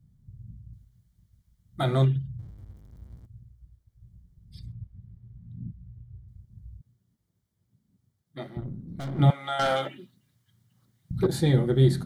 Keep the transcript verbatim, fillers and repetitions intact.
Ma non... Mhm. Ma non... eh, sì, lo capisco.